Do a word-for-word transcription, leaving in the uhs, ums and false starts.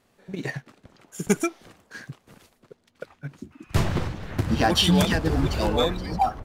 你下亲一下这种角落。